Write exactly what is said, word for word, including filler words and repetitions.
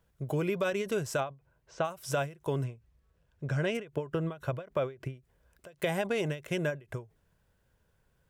गोलीबारीअ जो हिसाबु साफ़ ज़ाहिरु कोन्हे, घणई रिपोर्टुनि मां ख़बर पवे थी त कंहिं बि इन खे न ॾिठो।